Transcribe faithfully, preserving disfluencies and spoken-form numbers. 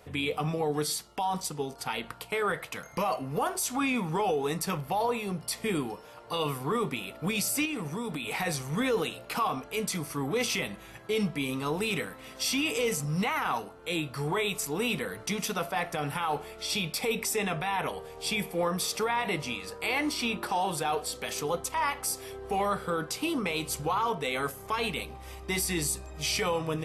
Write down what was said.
be a more responsible type character. But once we roll into volume two of RWBY, we see RWBY has really come into fruition in being a leader. She is now a great leader due to the fact on how she takes in a battle, she forms strategies, and she calls out special attacks for her teammates while they are fighting. This is shown when